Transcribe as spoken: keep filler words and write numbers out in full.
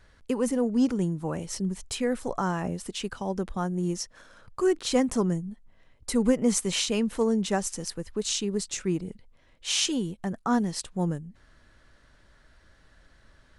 It was in a wheedling voice and with tearful eyes that she called upon these good gentlemen to witness the shameful injustice with which she was treated, she, an honest woman.